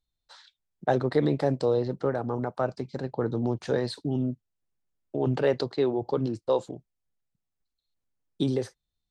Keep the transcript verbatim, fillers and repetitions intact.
Algo que me encantó de ese programa, una parte que recuerdo mucho es un, un reto que hubo con el tofu y les